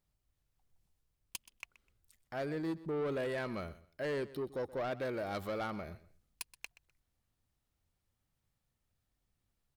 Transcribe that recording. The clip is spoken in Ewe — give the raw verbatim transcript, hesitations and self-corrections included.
Alilikpowo le yame eye to kɔkɔ aɖe le ave la me.